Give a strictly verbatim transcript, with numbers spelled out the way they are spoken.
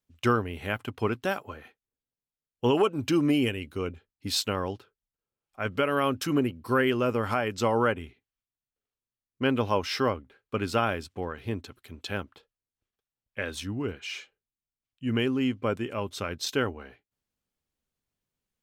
Dermy have to put it that way. Well, it wouldn't do me any good, he snarled. I've been around too many gray leather hides already. Mendelhaus shrugged, but his eyes bore a hint of contempt. As you wish. You may leave by the outside stairway.